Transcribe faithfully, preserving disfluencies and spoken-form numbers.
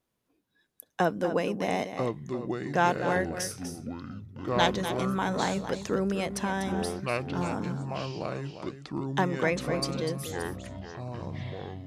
of the way that of the way God that works, not God just in my life, but works, through me at times. not just in Um, my life, but through I'm me at grateful to times. just Um,